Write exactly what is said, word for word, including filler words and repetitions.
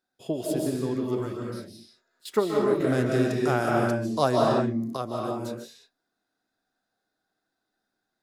horses in Lord of the Rings. Strongly recommended, and I'm, I'm on it.